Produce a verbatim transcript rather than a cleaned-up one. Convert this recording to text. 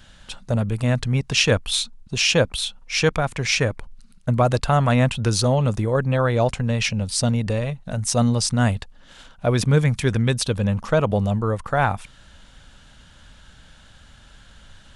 Then I began to meet the ships, the ships, ship after ship, and by the time I entered the zone of the ordinary alternation of sunny day and sunless night, I was moving through the midst of an incredible number of craft.